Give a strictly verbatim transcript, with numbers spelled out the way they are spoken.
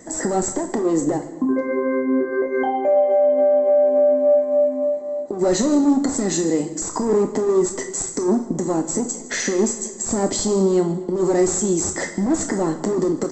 С хвоста поезда. Уважаемые пассажиры, скорый поезд сто двадцать шесть с сообщением Новороссийск-Москва подан под